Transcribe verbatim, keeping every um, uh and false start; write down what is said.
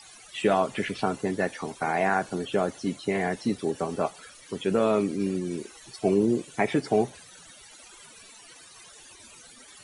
需要就是上天在惩罚呀，可能需要祭天呀、祭祖等等。我觉得，嗯，从还是从